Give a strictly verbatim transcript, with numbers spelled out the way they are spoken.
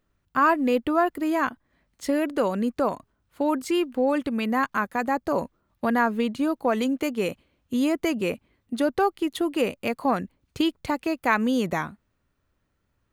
ᱟᱨ network ᱨᱮᱭᱟᱜ ᱪᱷᱟᱹᱲ ᱫᱚ ᱱᱤᱛᱚᱜ ᱯᱷᱳᱨ ᱡᱤ ᱵᱷᱳᱞᱴ ᱢᱮᱱᱟᱜ ᱟᱠᱟᱫᱟ ᱛᱚ ᱚᱱᱟ ᱵᱷᱤᱰᱭᱳ ᱠᱚᱞᱤᱝ ᱛᱮᱜᱮ ᱤᱭᱟᱹ ᱛᱮᱜᱮ ᱡᱚᱛᱚ ᱠᱤᱪᱷᱩ ᱜᱮ ᱮᱠᱷᱚᱱ ᱴᱷᱤᱠ ᱴᱷᱟᱠᱮ ᱠᱟᱹᱢᱤᱭᱮᱫᱟ ᱾